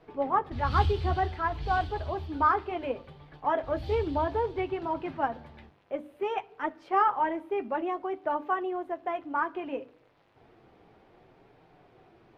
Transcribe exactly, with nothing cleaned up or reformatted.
बहुत राहत की खबर खास तौर पर उस माँ के लिए और उसे मदर्स डे के मौके पर। इससे अच्छा और इससे बढ़िया कोई तोहफा नहीं हो सकता एक माँ के लिए।